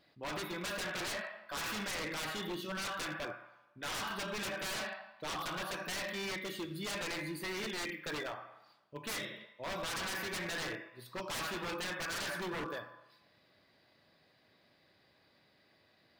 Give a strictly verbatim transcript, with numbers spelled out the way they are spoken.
बहुत ही famous temple है काशी में, काशी विश्वनाथ टेम्पल। नाम जब भी लगता है तो आप समझ सकते हैं कि ये तो शिव जी या गणेश जी से ही रिलेट करेगा। ओके, और वाराणसी के अंदर है, जिसको काशी बोलते हैं, बनारस भी बोलते हैं।